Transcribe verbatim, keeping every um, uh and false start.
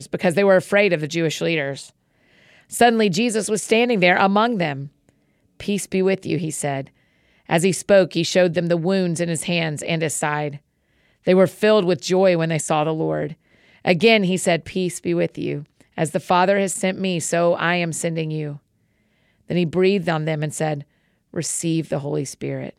because they were afraid of the Jewish leaders. Suddenly Jesus was standing there among them. "Peace be with you," he said. As he spoke, he showed them the wounds in his hands and his side. They were filled with joy when they saw the Lord. Again he said, "Peace be with you. As the Father has sent me, so I am sending you." Then he breathed on them and said, "Receive the Holy Spirit.